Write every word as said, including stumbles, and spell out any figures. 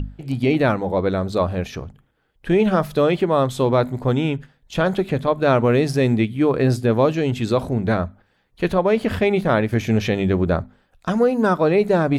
دیگه‌ای در مقابلم ظاهر شد. تو این هفته‌هایی که با هم صحبت می‌کنیم چند تا کتاب درباره زندگی و ازدواج و این چیزا خوندم. کتابایی که خیلی تعریفشون رو شنیده بودم. اما این مقاله ده